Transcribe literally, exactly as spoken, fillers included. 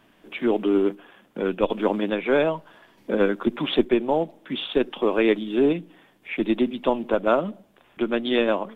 de, euh, d'ordures ménagères, euh, que tous ces paiements puissent être réalisés chez des débitants de tabac de manière